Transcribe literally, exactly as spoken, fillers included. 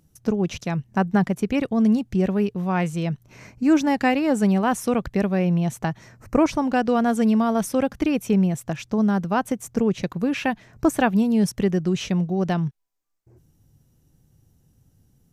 строчке. Однако теперь он не первый в Азии. Южная Корея заняла сорок первое место. В прошлом году она занимала сорок третье место, что на двадцать строчек выше по сравнению с предыдущим годом.